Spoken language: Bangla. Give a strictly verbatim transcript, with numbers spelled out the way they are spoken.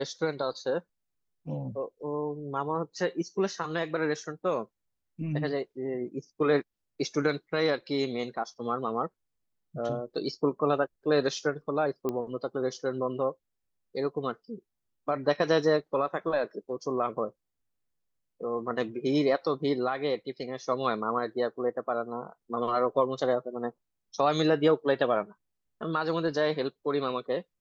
রেস্টুরেন্ট আছে। ও। তো ও মামা হচ্ছে স্কুলের সামনে একবারে রেস্টুরেন্ট তো, হুম দেখা হুম। যায় যে স্কুলের স্টুডেন্টরাই আর কি মেন কাস্টমার মামার। আচ্ছা। আহ, তো স্কুল খোলা থাকলে রেস্টুরেন্ট খোলা, স্কুল বন্ধ থাকলে রেস্টুরেন্ট বন্ধ, এরকম আর কি। বাট দেখা যায় যে খোলা থাকলে আর কি প্রচুর লাভ হয়। তো মানে ভিড়, এত ভিড় লাগে টিফিন এর সময়, মামা দিয়া কুলাইতে পারে না। মামার আরো কর্মচারী আছে, মানে সবাই মিলে দিয়েও কুলাইতে পারে না। আমি মাঝে মধ্যে যাই হেল্প করি মামাকে।